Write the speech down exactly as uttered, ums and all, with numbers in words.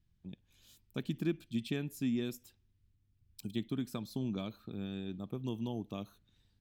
Taki tryb dziecięcy jest w niektórych Samsungach, na pewno w Note'ach